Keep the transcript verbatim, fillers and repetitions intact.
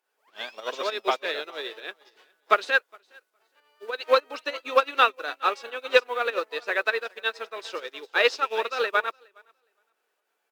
Eh? Això ho ha dit vostè, jo no ho he dit. Eh? Per cert, ho ha dit, ho ha dit vostè i ho va dir un altre. El senyor Guillermo Galeote, secretari de Finances del P S O E, diu a esa gorda le van a